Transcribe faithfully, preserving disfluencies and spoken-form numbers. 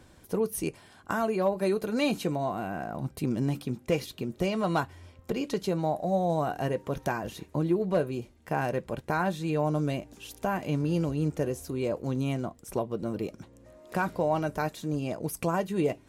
struci, ali ovoga jutra nećemo o tim nekim teškim temama, pričat ćemo o reportaži, o ljubavi ka reportaži i onome šta Eminu interesuje u njeno slobodno vrijeme. Kako ona tačnije usklađuje